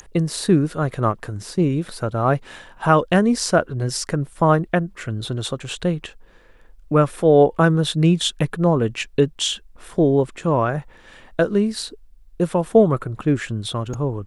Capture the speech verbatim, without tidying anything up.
In sooth, I cannot conceive, said I, how any Satanist can find entrance into such a state. Wherefore I must needs acknowledge it full of joy, at least if our former conclusions are to hold.